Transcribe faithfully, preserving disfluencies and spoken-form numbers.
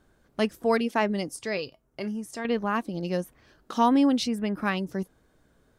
like forty-five minutes straight. And he started laughing and he goes, call me when she's been crying for